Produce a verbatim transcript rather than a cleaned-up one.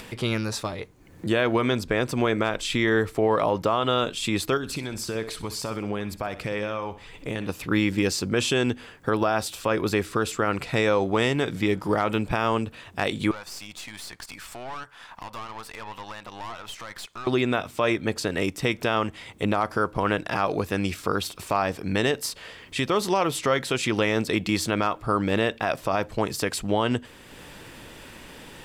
picking in this fight. Yeah, women's bantamweight match here for Aldana. She's thirteen and six with seven wins by K O and a three via submission. Her last fight was a first-round K O win via ground and pound at U F C two sixty-four. Aldana was able to land a lot of strikes early in that fight, mix in a takedown, and knock her opponent out within the first five minutes. She throws a lot of strikes, so she lands a decent amount per minute at five point six one.